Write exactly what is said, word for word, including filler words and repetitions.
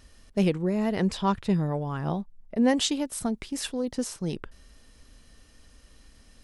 They had read and talked to her a while, and then she had sunk peacefully to sleep.